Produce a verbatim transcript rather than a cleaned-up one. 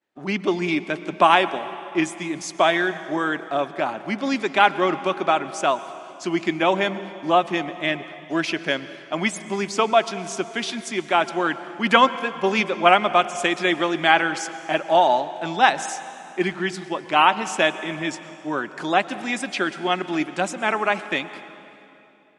We believe that the Bible is the inspired word of God. We believe that God wrote a book about himself so we can know him, love him, and worship him. And we believe so much in the sufficiency of God's word, we don't th- believe that what I'm about to say today really matters at all unless it agrees with what God has said in his word. Collectively as a church, we want to believe it doesn't matter what I think,